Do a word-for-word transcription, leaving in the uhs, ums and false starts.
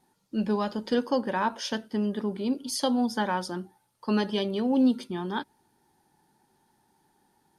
Była to tylko gra przed tym drugim i sobą zarazem, komedia nieunikniona